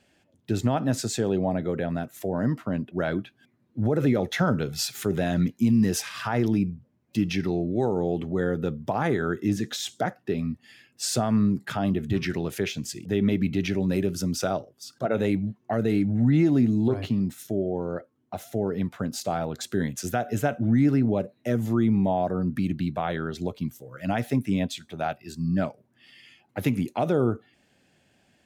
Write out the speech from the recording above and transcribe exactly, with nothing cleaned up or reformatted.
does not necessarily want to go down that four imprint route. What are the alternatives for them in this highly digital world where the buyer is expecting some kind of digital efficiency? They may be digital natives themselves, but are they are they really looking right. for a four imprint style experience? Is that is that really what every modern B two B buyer is looking for? And I think the answer to that is no. I think the other